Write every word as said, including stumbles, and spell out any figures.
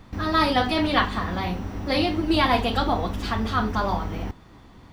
อะไรแล้วแกมีหลักฐานอะไรแล้วยังมีอะไรแกก็บอกว่าฉันทำตลอดเลย